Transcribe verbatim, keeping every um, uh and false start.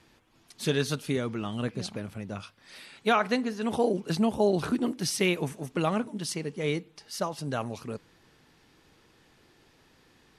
So dis wat vir jou belangrik is ja. By van die dag. Ja, ek dink dit is nogal is nogal goed om te sê of of belangrik om te sê dat jy het selfs in Danwil groot